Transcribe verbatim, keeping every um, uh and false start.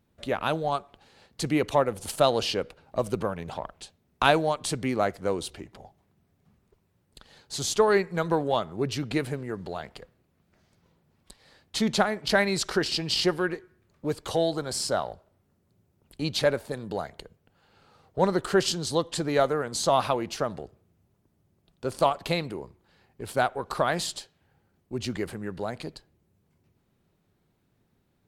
Yeah, I want to be a part of the fellowship of the burning heart. I want to be like those people. So story number one, would you give him your blanket? Two Chinese Christians shivered with cold in a cell. Each had a thin blanket. One of the Christians looked to the other and saw how he trembled. The thought came to him, if that were Christ, would you give him your blanket?